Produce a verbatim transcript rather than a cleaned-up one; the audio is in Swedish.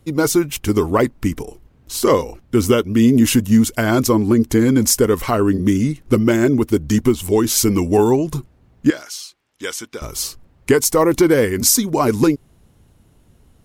message to the right people. So, does that mean you should use ads on LinkedIn instead of hiring me, the man with the deepest voice in the world? Yes. Yes, it does. Get started today and see why LinkedIn...